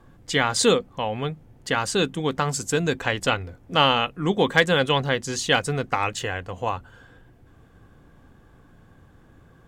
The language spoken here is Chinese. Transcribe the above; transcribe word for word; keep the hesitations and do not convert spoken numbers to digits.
假设好，我们假设如果当时真的开战了，那如果开战的状态之下真的打起来的话，